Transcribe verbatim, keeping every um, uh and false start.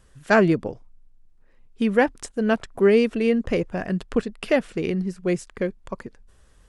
Valuable. He wrapped the nut gravely in paper and put it carefully in his waistcoat pocket.